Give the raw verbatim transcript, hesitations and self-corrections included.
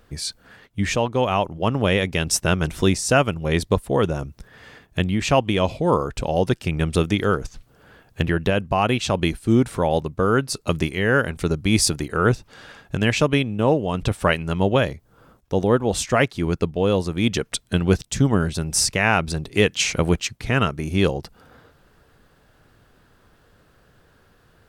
You shall go out one way against them and flee seven ways before them, and you shall be a horror to all the kingdoms of the earth. And your dead body shall be food for all the birds of the air and for the beasts of the earth, and there shall be no one to frighten them away. The Lord will strike you with the boils of Egypt, and with tumors and scabs and itch, of which you cannot be healed.